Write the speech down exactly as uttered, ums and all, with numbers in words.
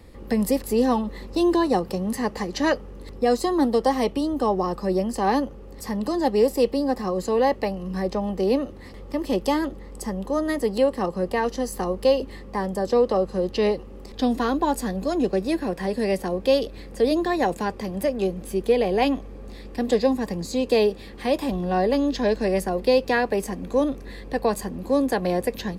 並接指控應該由警察提出，又詢問到底係邊個話佢影相。陳官就表示邊個投訴呢並唔係重點。咁期間陳官呢就要求佢交出手機，但就遭到拒絕，仲反駁陳官如果要求睇佢嘅手機，就應該由法庭職員自己嚟拎。咁最終法庭書記喺庭內拎取佢嘅手機交俾陳官，不過陳官就未有即場